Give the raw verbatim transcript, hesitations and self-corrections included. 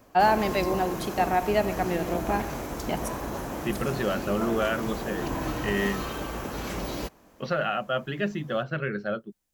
Me pego una duchita rápida, me cambio de ropa, ya está. Sí, pero si vas a un lugar, no sé, eh, o sea, a- aplica si te vas a regresar a tu